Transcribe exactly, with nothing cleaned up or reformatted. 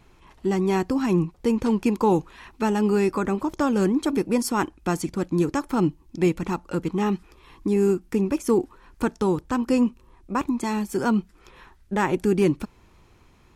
Là nhà tu hành tinh thông kim cổ và là người có đóng góp to lớn trong việc biên soạn và dịch thuật nhiều tác phẩm về Phật học ở Việt Nam như Kinh Bách Dụ, Phật Tổ Tam Kinh, Bát Nhã Giữ Âm, Đại Từ điển